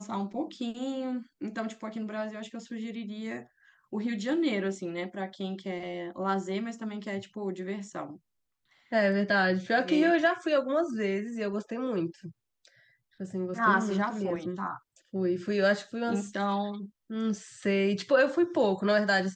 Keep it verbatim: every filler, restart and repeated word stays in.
um pouquinho. Então, tipo, aqui no Brasil, acho que eu sugeriria o Rio de Janeiro, assim, né? Pra quem quer lazer, mas também quer, tipo, diversão. É verdade. Pior que Rio É. eu já fui algumas vezes e eu gostei muito. Tipo assim, gostei Ah, você já muito foi, mesmo. tá. Fui, fui, eu acho que fui umas, Então, não sei. Tipo, eu fui pouco, na verdade,